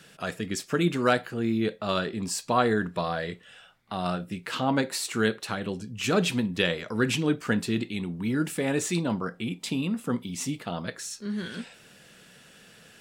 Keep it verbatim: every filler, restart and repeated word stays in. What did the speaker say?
I think is pretty directly uh, inspired by uh, the comic strip titled Judgment Day, originally printed in Weird Fantasy number eighteen from E C Comics. Mm-hmm.